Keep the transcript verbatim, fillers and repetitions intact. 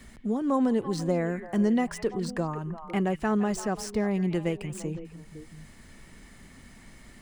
One moment it was there, and the next it was gone, and I found myself staring into vacancy.